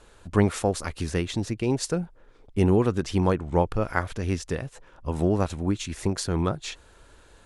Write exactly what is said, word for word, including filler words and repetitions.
bring false accusations against her, in order that he might rob her after his death of all that of which he thinks so much?